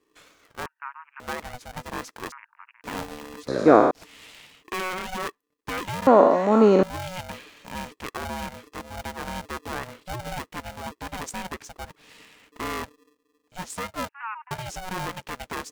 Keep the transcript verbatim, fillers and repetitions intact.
Joo. No, moniin.